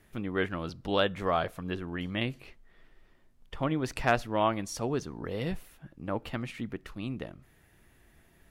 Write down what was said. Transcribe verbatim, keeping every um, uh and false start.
from the original is bled dry from this remake. Tony was cast wrong, and so was Riff. No chemistry between them.